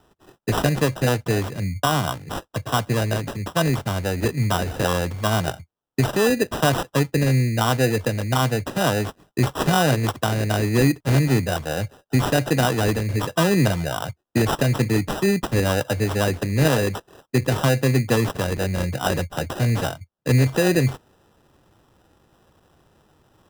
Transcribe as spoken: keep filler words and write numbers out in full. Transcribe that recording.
The central characters in Bond, a popular nineteen twenties saga written by Sarah Exana. The third plus opening novel within the novel curse is challenged by an irate Andrew Lover who sets about writing his own memoir, the ostensibly true tale of his life in Nerds, with the help of a ghostwriter named Ida Partenza. In the third and